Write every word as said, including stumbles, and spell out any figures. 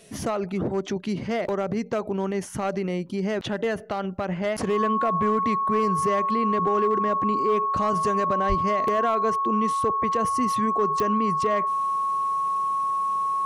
साल की हो चुकी है और अभी तक उन्होंने शादी नहीं की है। छठे स्थान पर है श्रीलंका ब्यूटी क्वीन जैकलीन ने बॉलीवुड में अपनी एक खास जगह बनाई है। तेरह अगस्त उन्नीस सौ पिचासी ईस्वी को जन्मी जैक